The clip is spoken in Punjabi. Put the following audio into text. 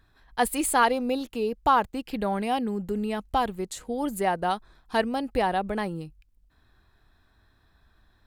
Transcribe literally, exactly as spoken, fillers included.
ਅਸੀਂ ਸਾਰੇ ਮਿਲ ਕੇ ਭਾਰਤੀ ਖਿਡੌਣਿਆਂ ਨੂੰ ਦੁਨੀਆ ਭਰ ਵਿੱਚ ਹੋਰ ਜ਼ਿਆਦਾ ਹਰਮਨ ਪਿਆਰਾ ਬਣਾਈਏ।